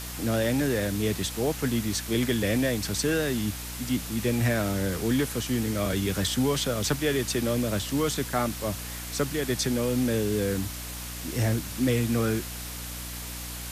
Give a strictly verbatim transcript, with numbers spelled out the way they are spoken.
Noget andet er mere det storpolitiske, hvilke lande er interesseret i, i, de, i den her øh, olieforsyning og i ressourcer, og så bliver det til noget med ressourcekamp, og så bliver det til noget med, øh, ja, med noget